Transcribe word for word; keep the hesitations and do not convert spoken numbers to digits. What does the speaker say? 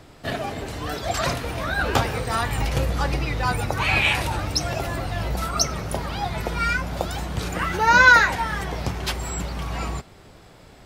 I'll give you your dog one.